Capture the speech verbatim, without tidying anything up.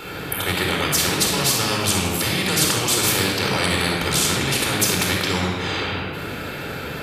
Regenerationsmaßnahmen sowie das große Feld der eigenen Persönlichkeitsentwicklung